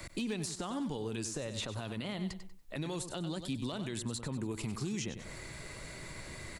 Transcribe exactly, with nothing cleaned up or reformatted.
Even Stamboul, it is said, shall have an end, and the most unlucky blunders must come to a conclusion.